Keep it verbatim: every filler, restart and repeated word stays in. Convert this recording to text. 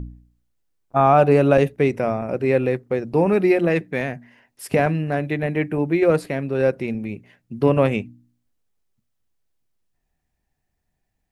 हाँ real life पे ही था। रियल लाइफ पे दोनों रियल लाइफ पे हैं। स्कैम नाइनटीन नाइनटी टू भी और स्कैम दो हज़ार तीन भी, दोनों ही।